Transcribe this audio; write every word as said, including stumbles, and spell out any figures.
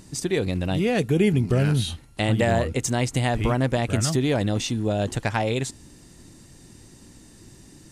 the studio again tonight. Yeah, good evening, Brennan. Yes. And uh, it's nice to have Pete, Brenna back Brenna? in studio. I know she uh, took a hiatus.